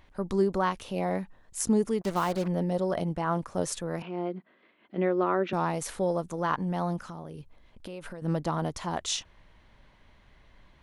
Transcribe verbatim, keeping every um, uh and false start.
her blue-black hair smoothly divided in the middle and bound close to her head, and her large eyes full of the Latin melancholy gave her the Madonna touch.